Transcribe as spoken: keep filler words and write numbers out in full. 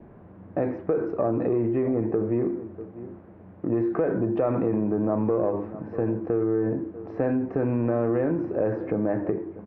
Experts on aging interviewed described the jump in the number of centenarians as dramatic.